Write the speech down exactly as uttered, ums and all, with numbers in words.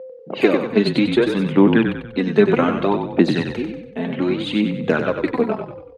Here, his teachers included Ildebrando Bizzetti and Luigi Dalla Piccola.